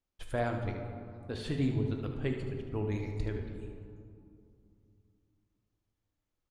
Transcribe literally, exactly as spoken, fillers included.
founding, the city was at the peak of its building activity.